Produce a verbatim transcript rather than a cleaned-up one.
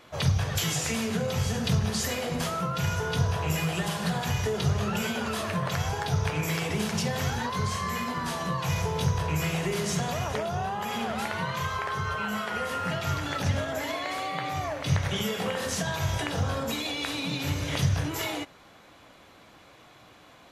किसी रोज तुमसे मुलाकात होगी, मेरी जान उस दिन मेरे साथ होगी, मगर कब न जाने ये बरसात होगी।